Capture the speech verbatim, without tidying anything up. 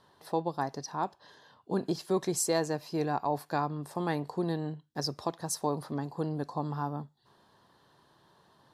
vorbereitet habe und ich wirklich sehr, sehr viele Aufgaben von meinen Kunden, also Podcast-Folgen von meinen Kunden bekommen habe.